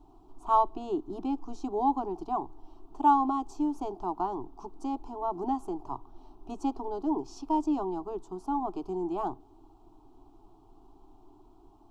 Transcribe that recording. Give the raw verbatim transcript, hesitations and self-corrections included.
사업비 이백구십오억 원을 들여 트라우마 치유센터관, 국제평화문화센터, 빛의 통로 등 시가지 영역을 조성하게 되는데요.